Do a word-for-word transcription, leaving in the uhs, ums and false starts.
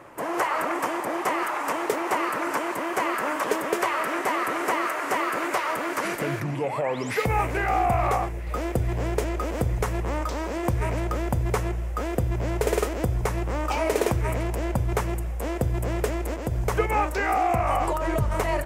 The Harlem Shake.